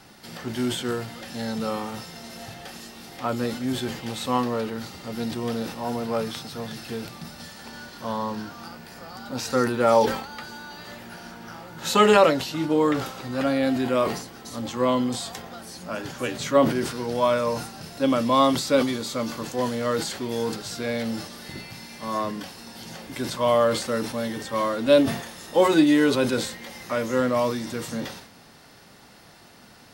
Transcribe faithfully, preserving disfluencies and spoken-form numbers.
producer, and uh, I make music. I'm a songwriter. I've been doing it all my life since I was a kid. Um, I started out started out on keyboard, and then I ended up on drums. I played trumpet for a while. Then my mom sent me to some performing arts school to sing. Um, guitar, started playing guitar, and then over the years I just I learned all these different